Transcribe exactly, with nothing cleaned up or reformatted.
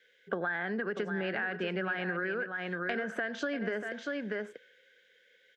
blend, which blend, is made out of dandelion root. Dandelion root. And essentially and this, essentially this